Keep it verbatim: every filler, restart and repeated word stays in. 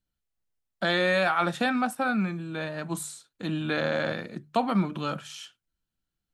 آه علشان مثلا ال- بص ال- الطبع ما بيتغيرش.